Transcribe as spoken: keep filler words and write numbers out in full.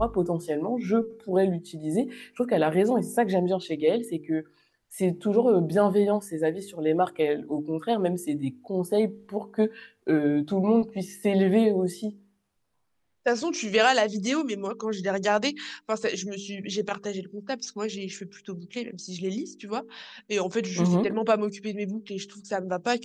moi, potentiellement, je pourrais l'utiliser. Je trouve qu'elle a raison, et c'est ça que j'aime bien chez Gaëlle, c'est que c'est toujours bienveillant, ses avis sur les marques. Elle, au contraire, même, c'est des conseils pour que euh, tout le monde puisse s'élever aussi. De toute façon, tu verras la vidéo, mais moi, quand je l'ai regardée, enfin, ça, je me suis, j'ai partagé le constat parce que moi, j'ai les cheveux plutôt bouclés, même si je les lisse, tu vois. Et en fait, je sais Mhm. tellement pas m'occuper de mes boucles et je trouve que ça me va pas que